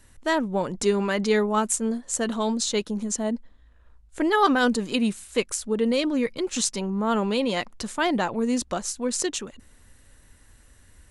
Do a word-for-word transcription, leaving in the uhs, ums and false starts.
"That won't do, my dear Watson," said Holmes, shaking his head. "For no amount of itty fix would enable your interesting monomaniac to find out where these busts were situated."